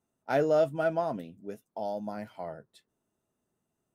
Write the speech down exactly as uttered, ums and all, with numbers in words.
I love my mommy with all my heart.